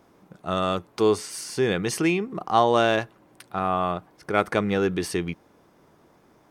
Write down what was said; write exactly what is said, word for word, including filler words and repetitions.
Uh, to si nemyslím, ale uh, zkrátka měli by si víc